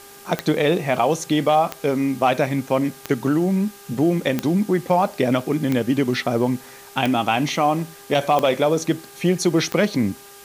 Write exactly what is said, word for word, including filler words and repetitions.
aktuell Herausgeber ähm, weiterhin von The Gloom, Boom and Doom Report. Gerne auch unten in der Videobeschreibung einmal reinschauen. Ja, Faber, ich glaube, es gibt viel zu besprechen.